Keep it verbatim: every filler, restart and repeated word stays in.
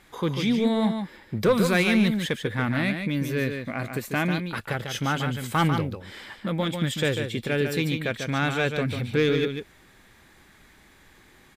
chodziło do wzajemnych przepychanek między artystami a karczmarzem Fandą. No bądźmy szczerzy, ci tradycyjni karczmarze to nie byli